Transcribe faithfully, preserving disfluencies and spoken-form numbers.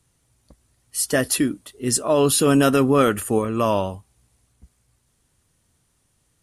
Statute is also another word for law.